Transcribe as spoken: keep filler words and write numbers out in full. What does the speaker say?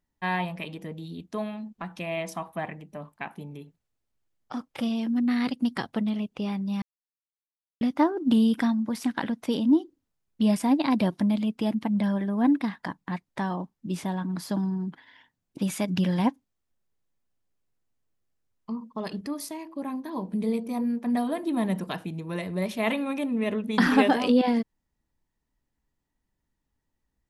yang kayak gitu dihitung pakai software gitu, Kak Vindi. Oke, menarik nih Kak penelitiannya. Boleh tahu di kampusnya Kak Lutfi ini biasanya ada penelitian pendahuluan kah Kak? Atau bisa langsung riset di lab? Oh, kalau itu saya kurang tahu. Penelitian pendahuluan gimana tuh Kak Vindi? Boleh boleh sharing mungkin biar lebih juga Oh tahu. iya,